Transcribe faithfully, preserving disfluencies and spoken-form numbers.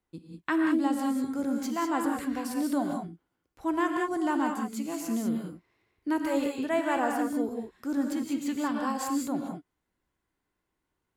आंनिब्ला जों गोरोन्थि लामाजों थांगासिनो दं। फ'नआ गुबुन लामा दिन्थिगासिनो, नाथाय ड्राइभारआ जोंखौ गोरोन्थि दिगजों लांगासिनो दं।